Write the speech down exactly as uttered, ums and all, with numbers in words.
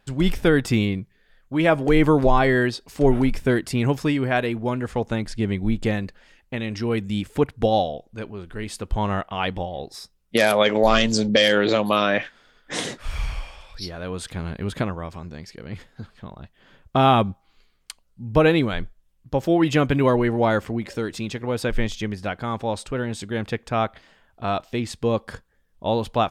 week thirteen. We have waiver wires for week thirteen. Hopefully you had a wonderful Thanksgiving weekend and enjoyed the football that was graced upon our eyeballs. Yeah, like Lions and Bears. Oh my. Yeah, that was kind of it was kind of rough on Thanksgiving. I can't lie. Um, but anyway, before we jump into our waiver wire for week thirteen, check out our website fantasy jimmies dot com. Follow us on Twitter, Instagram, TikTok, uh, Facebook, all those platforms.